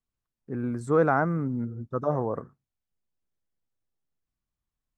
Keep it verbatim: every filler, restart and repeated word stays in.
الذوق العام تدهور.